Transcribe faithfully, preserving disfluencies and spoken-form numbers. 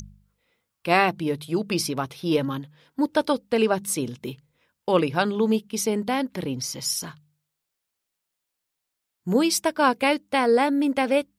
Kääpiöt jupisivat hieman, mutta tottelivat silti. Olihan Lumikki sentään prinsessa. Muistakaa käyttää lämmintä vettä,